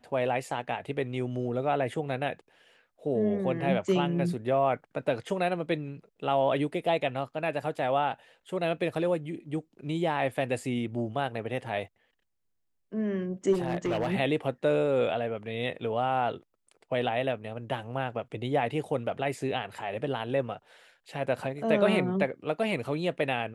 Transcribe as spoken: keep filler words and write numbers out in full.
ทไวไลท์ซากะที่เป็นนิวมูแล้วก็อะไรช่วงนั้นอ่ะโหอืมคนไทยแบบจริงคลั่งกันสุดยอดแต่แต่ช่วงนั้นน่ะมันเป็นเราอายุใกล้ๆกันเนาะก็น่าจะเข้าใจว่าช่วงนั้นมันเป็นเขาเรียกว่ายุยุคนิยายแฟนตาซีบูมมากในประเทศไทยอืมจริงใช่จริงแบบว่าแฮร์รี่พอตเตอร์อะไรแบบนี้หรือว่าทไวไลท์อะไรแบบเนี้ยมันดังมากแบบเป็นนิยายที่คนแบบไล่ซื้ออ่านขายได้เป็นล้านเล่มอ่ะใช่แต่ครั้งเอแต่ก็เห็นแต่อแล้วก็เห็นเขาเงียบไปนาน